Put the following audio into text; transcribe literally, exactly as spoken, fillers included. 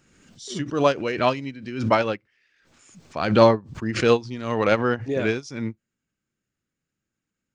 super lightweight. All you need to do is buy like five dollar refills, you know, or whatever yeah. it is, and